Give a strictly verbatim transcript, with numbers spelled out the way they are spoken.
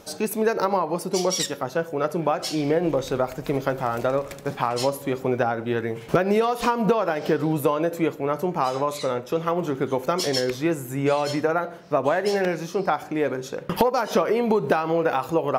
تشخیص میدن، اما حواستون باشه که قشنگ خونه‌تون باید ایمن باشه وقتی که میخواین پرنده رو به پرواز توی خونه در بیارین. و نیاز هم دارن که روزانه توی خونه‌تون پرواز کنن، چون همونجور که گفتم انرژی زیادی دارن و باید این انرژیشون تخلیه بشه. خب بچه‌ها این بود در مورد اخلاق و